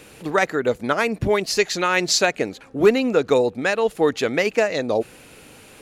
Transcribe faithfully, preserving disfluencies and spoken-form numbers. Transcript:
The record of nine point six nine seconds, winning the gold medal for Jamaica in the